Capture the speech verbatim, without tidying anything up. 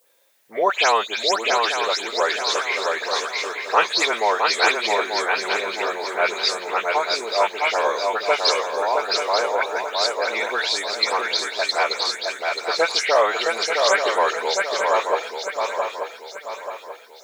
More talented, more talented writers. I'm Stephen Martin, I'm talking with Alfred Charles, Professor of Law and Bioethics at the University of Wisconsin at Madison. Professor Charles, Professor Charles, article.